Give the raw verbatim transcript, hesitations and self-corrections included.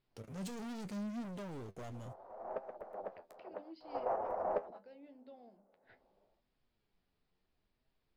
对，那这个东西跟运动有关吗？这个东西跟运动